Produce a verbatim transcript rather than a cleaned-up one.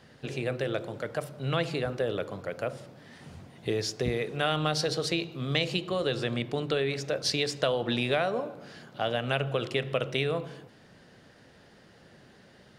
El gigante de la CONCACAF. No hay gigante de la CONCACAF. Este, nada más, eso sí, México, desde mi punto de vista, sí está obligado a ganar cualquier partido.